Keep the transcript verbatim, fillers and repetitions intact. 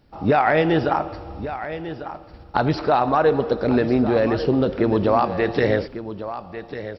या ऐन ज़ात या ऐन ज़ात। अब इसका हमारे मुतकल्लिमीन जो अहले सुन्नत के वो जवाब देते हैं, इसके वो जवाब देते हैं